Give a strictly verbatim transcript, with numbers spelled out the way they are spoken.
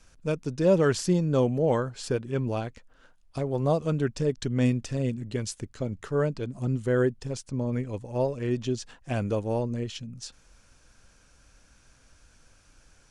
"That the dead are seen no more," said Imlac, "I will not undertake to maintain against the concurrent and unvaried testimony of all ages and of all nations."